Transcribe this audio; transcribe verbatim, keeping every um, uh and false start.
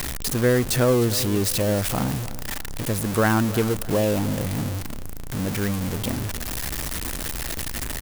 To the very toes he is terrifying, because the ground giveth way under him, and the dream begins.